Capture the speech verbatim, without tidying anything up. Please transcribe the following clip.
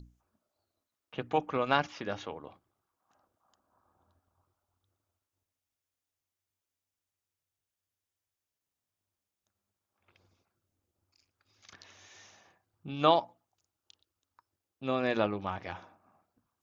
Che può clonarsi da solo. No, non è la lumaca.